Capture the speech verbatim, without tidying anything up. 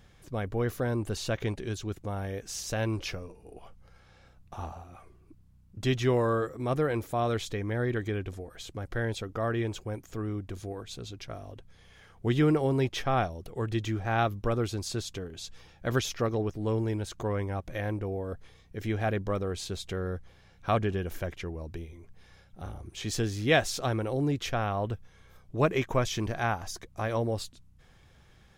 with my boyfriend. The second is with my Sancho. Uh, did your mother and father stay married or get a divorce? My parents or guardians went through divorce as a child. Were you an only child, or did you have brothers and sisters? Ever struggle with loneliness growing up, and or if you had a brother or sister, how did it affect your well-being? Um, she says, yes, I'm an only child. What a question to ask. I almost